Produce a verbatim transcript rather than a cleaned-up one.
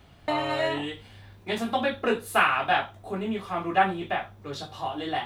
งั้นฉันต้องไปปรึกษาแบบคนที่มีความรู้ด้านนี้แบบโดยเฉพาะเลยแหละ